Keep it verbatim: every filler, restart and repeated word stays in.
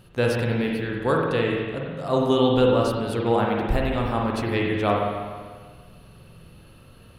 that's going to make your workday a, a little bit less miserable. I mean, depending on how much you hate your job.